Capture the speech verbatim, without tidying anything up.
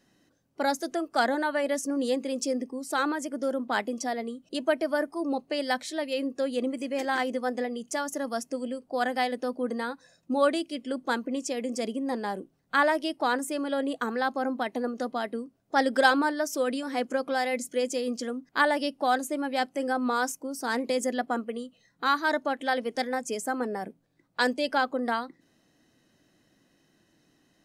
ప్రస్తుతం corona virus ను నియంత్రించేందుకు సామాజిక దూరం పాటించాలని ఇప్పటి వరకు ముప్పై లక్షల వ్యయంతో ఎనిమిది వేల ఐదు వందల నిత్యావసర వస్తువులు కూరగాయలతో కూడిన మోడీ కిట్లు పంపిణీ చేయడం జరిగిందన్నారు. అలాగే కోనసీమలోని అమలాపురం పట్టణంతో పాటు పలు గ్రామాల్లో సోడియం హైపోక్లోరైడ్ స్ప్రే చేయించడం, అలాగే కోనసీమ వ్యాప్తంగా మాస్కు, శానిటైజర్ల పంపిణీ, ఆహార పొట్లాల వితరణ చేశామన్నారు. అంతేకాకుండా